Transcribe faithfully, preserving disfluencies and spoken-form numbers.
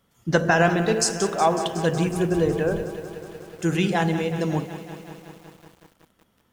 The paramedics took out the defibrillator to reanimate the motorcyclist.